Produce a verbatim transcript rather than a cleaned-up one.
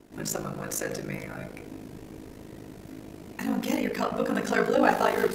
When someone once said to me, like, I don't get it, your book on the color blue, I thought you were